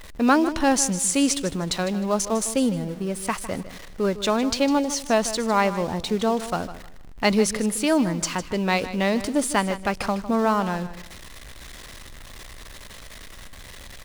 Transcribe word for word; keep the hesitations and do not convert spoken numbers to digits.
Among the persons seized with Montoni was Orsino, the assassin, who had joined him on his first arrival at Udolpho, and whose concealment had been made known to the Senate by Count Morano.